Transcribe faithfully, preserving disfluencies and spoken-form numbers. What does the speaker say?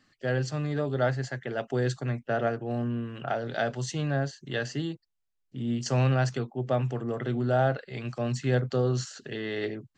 crear el sonido gracias a que la puedes conectar a algún a, a bocinas y así, y son las que ocupan por lo regular en conciertos, eh,